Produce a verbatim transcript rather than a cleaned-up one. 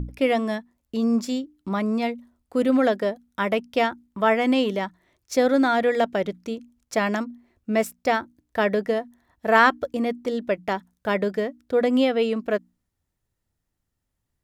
കിഴങ്ങ്, ഇഞ്ചി, മഞ്ഞൾ, കുരുമുളക്, അടയ്ക്ക, വഴനയില, ചെറുനാരുള്ള പരുത്തി, ചണം, മെസ്റ്റ, കടുക്, റാപ് ഇനത്തിൽപ്പെട്ട കടുക് തുടങ്ങിയവയും പ്ര